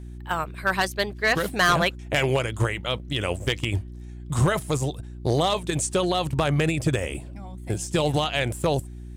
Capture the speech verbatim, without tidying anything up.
um, her husband, Griff, Griff Malik. Yeah. And what a great, uh, you know, Vicki. Griff was loved and still loved by many today. Oh, thank and still you. Lo- and still